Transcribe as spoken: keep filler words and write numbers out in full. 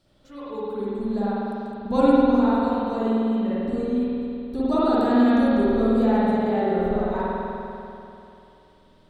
Tro okrekula, bɔluƒoha ƒe ŋgɔyiyi le to ɣi. Togbɔ be Ghana ɖo do ƒe wuiadre le ƒe